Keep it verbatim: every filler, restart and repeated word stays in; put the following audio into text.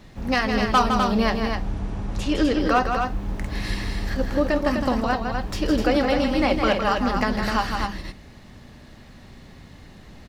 งานในตอนนี้เนี่ยที่อื่นก็คือพูดกันตามตรงว่าที่อื่นก็ยังไม่มีที่ไหนเปิดรับเหมือนกันนะคะ